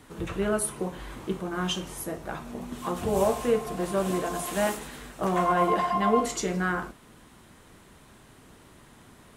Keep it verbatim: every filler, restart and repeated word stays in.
pri prilasku i ponašati se tako. Ali to opet, bez obzira na sve, ovaj, ne utiče na